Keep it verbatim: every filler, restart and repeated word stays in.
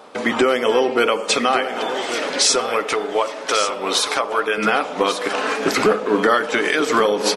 We'll be doing a little bit of tonight, similar to what uh, was covered in that book with regard to Israel.